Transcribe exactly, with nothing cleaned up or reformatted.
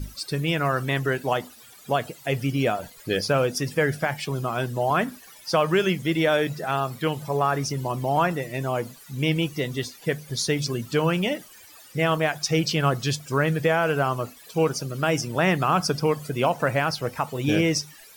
to me, and I remember it like like a video. Yeah. So it's it's very factual in my own mind. So I really videoed um, doing Pilates in my mind, and I mimicked and just kept procedurally doing it. Now I'm out teaching, I just dream about it. Um, I've taught at some amazing landmarks. I taught for the Opera House for a couple of years.